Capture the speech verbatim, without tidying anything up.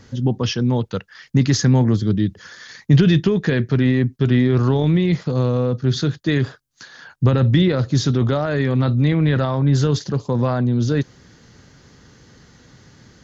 bo pa še noter. Nekaj se je moglo zgoditi. In tudi tukaj pri, pri Romih, pri vseh teh barabijah, ki se dogajajo na dnevni ravni za ustrahovanjem, za